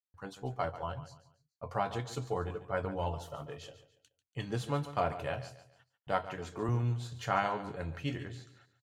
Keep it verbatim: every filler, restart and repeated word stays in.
Principal Pipelines, a project supported by the Wallace Foundation. In this month's podcast, Doctors Grooms, Childs, and Peters